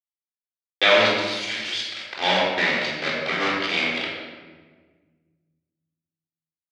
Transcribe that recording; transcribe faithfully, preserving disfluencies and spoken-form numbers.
All things that ever came.